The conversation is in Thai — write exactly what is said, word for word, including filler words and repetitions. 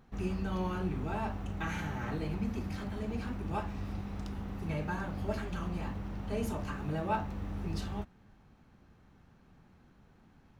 เตียงนอนหรือว่าอาหารอะไรไม่ติดขัดอะไรไหมครับหรือว่ายังไงบ้างเพราะว่าทางเราเนี่ยได้สอบถามมาแล้วว่าคุณชอบ